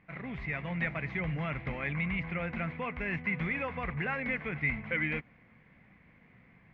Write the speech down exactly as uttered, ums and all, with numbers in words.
Rusia, donde apareció muerto el ministro de Transporte destituido por Vladimir Putin. Evidente.